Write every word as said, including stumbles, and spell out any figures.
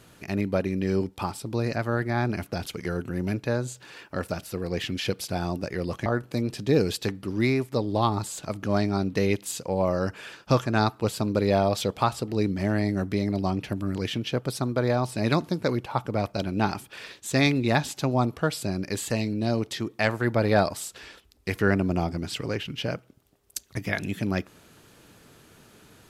anybody new possibly ever again, if that's what your agreement is, or if that's the relationship style that you're looking for. Hard thing to do is to grieve the loss of going on dates or hooking up with somebody else or possibly marrying or being in a long-term relationship with somebody else. And I don't think that we talk about that enough. Saying yes to one person is saying no to everybody else if you're in a monogamous relationship. Again, you can like